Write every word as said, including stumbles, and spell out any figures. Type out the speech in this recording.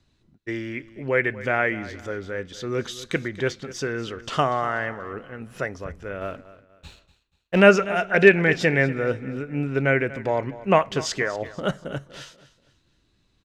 the weighted values of those edges. So this could be distances or time or and things like that. And as I, I did mention in the, the the note at the bottom, not to scale.